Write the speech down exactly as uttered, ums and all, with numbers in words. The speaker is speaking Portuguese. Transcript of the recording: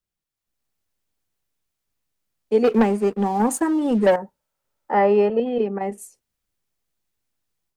Ele, mas ele, nossa amiga, aí ele, mas